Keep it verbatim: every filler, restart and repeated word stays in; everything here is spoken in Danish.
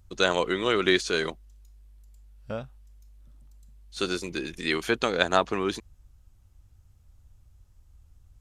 Og da han var yngre jo, læste jeg jo. Ja. Så det er, sådan, det, det er jo fedt nok, at han har på en måde sin